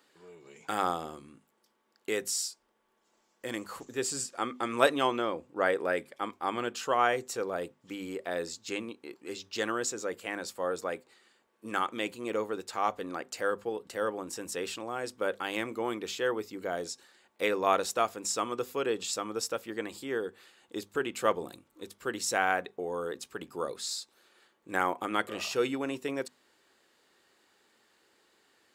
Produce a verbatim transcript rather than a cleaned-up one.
Absolutely. Um, it's an inc- this is I'm I'm letting y'all know, right? Like I'm I'm gonna try to like be as gen as generous as I can as far as like not making it over the top and like terrible terrible and sensationalized, but I am going to share with you guys a lot of stuff, and some of the footage, some of the stuff you're gonna hear is pretty troubling. It's pretty sad, or it's pretty gross. Now, I'm not gonna show you anything that's